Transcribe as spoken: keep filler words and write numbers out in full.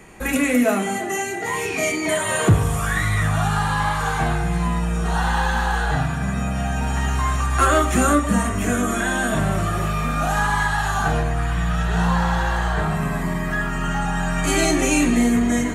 Let me hear y'all. I'll come back around. Any minute.